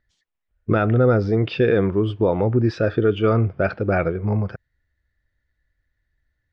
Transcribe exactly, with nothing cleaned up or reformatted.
ممنونم از این که امروز با ما بودی سفیرا جان. وقت برنامه ما مت...